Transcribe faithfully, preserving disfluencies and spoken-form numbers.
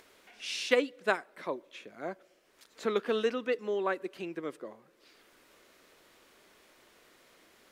shape that culture to look a little bit more like the kingdom of God.